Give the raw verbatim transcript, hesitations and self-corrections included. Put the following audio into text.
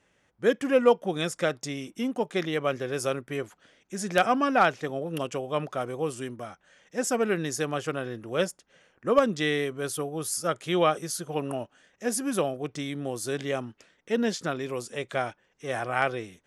Bethule lokhu ngesikhathi inkokheli yebandla leZANU-P F isidla amalahle ngokungcwatshwa kukaMgabe koZwimba esabelweni seMashonaland West loba nje besokusakhiwa isihonqo esibizwa ngokuthi iMausoleum eNational Heroes Acre eHarare.